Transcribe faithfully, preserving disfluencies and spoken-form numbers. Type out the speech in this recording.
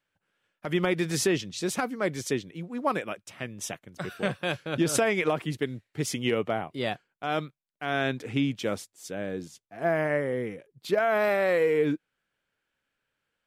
Have you made a decision? She says, have you made a decision? He, we won it like ten seconds before. You're saying it like he's been pissing you about. Yeah. Um, and he just says, hey, Jay.